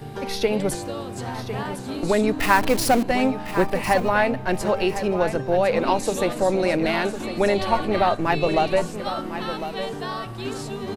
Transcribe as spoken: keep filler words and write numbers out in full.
Exchange was, exchange was when you package something with the headline "Until eighteen was a boy" and also say formerly a man, when in talking about my beloved.